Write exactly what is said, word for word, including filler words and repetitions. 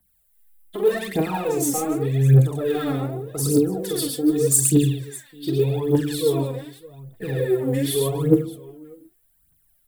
trabalhar de casa, sabe? Trabalhar as outras coisas que, que dão um visual. É, um visual